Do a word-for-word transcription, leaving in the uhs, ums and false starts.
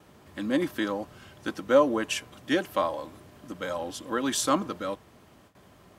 And many feel that the Bell Witch did follow the bells, or at least some of the bells.